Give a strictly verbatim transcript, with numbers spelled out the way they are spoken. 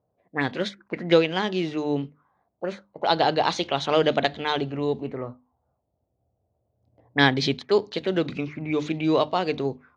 Nah, terus kita join lagi Zoom. Terus agak-agak asik lah, soalnya udah pada kenal di grup gitu loh. Nah, di situ tuh kita udah bikin video-video apa gitu,